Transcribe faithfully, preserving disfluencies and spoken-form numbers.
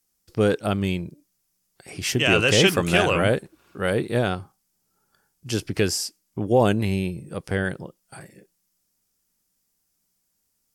but I mean, he should yeah, be okay from that, him. right? Right? Yeah. Just because one, he apparently, I,